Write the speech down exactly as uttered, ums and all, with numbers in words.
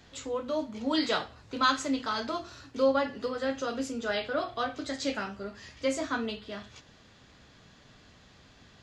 छोड़ दो, भूल जाओ, दिमाग से निकाल दो। दो बार दो हजार चौबीस एंजॉय करो और कुछ अच्छे काम करो जैसे हमने किया।